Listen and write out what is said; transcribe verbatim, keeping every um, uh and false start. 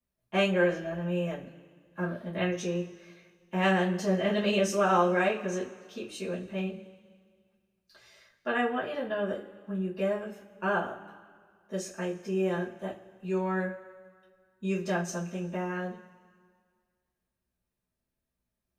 Anger is an enemy and um, an energy and an enemy as well, right? Because it keeps you in pain. But I want you to know that when you give up this idea that you're, you've done something bad,